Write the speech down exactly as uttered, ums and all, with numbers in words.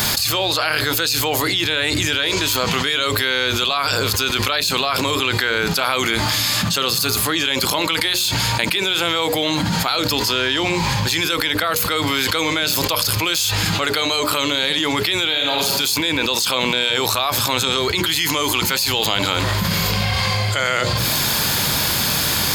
Het festival is eigenlijk een festival voor iedereen, iedereen. Dus wij proberen ook uh, de, laag, of de, de prijs zo laag mogelijk uh, te houden, zodat het voor iedereen toegankelijk is. En kinderen zijn welkom, van oud tot uh, jong. We zien het ook in de kaartverkopen, er komen mensen van tachtig plus, maar er komen ook gewoon uh, hele jonge kinderen en alles ertussenin. En dat is gewoon uh, heel gaaf, gewoon zo, zo inclusief mogelijk festival zijn gewoon. Uh...